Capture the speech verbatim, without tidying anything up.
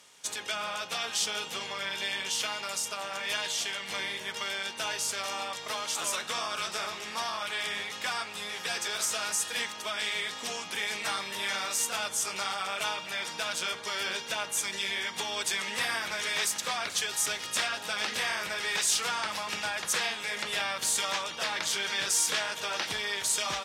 Тебя дальше думай лишь о настоящем и не пытайся о прошлом. А за городом море, камни, ветер состриг твои кудри. Нам не остаться на равных, даже пытаться не будем. Ненависть корчится где-то, ненависть шрамом нательным. Я все так же без света, ты все